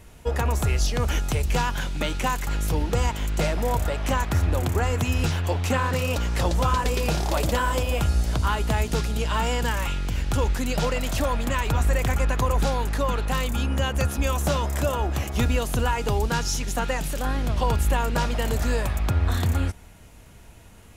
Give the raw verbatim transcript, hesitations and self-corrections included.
他の青春てか明確それでも別格のレディー他に代わりはいない会いたい時に会えない特に俺に興味ない忘れかけた頃フォンコールタイミングが絶妙走行指をスライド同じ仕草で頬伝う涙拭う